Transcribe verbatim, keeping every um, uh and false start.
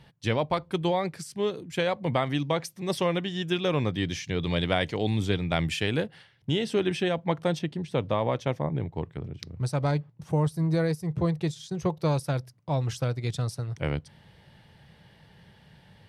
Cevap hakkı doğan kısmı şey yapma. Ben Will Buxton'da sonra bir giydirirler ona diye düşünüyordum. Hani belki onun üzerinden bir şeyle. Niye öyle bir şey yapmaktan çekinmişler? Dava açar falan diye mi korkuyorlar acaba? Mesela belki Force India Racing Point geçişini çok daha sert almışlardı geçen sene. Evet.